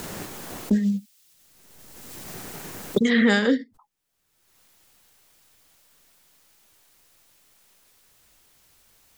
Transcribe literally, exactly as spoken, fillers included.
Hum. Aham.